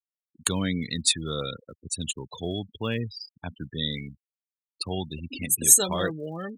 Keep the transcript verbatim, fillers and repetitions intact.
going into a, a potential cold place after being told that he can't be a part. Somewhere warm?